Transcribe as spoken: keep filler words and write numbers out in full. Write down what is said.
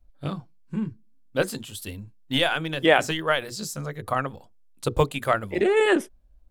Oh, hmm. That's interesting. Yeah, I mean, I, yeah. so you're right. It just sounds like a carnival. It's a Poke Carnival. It is.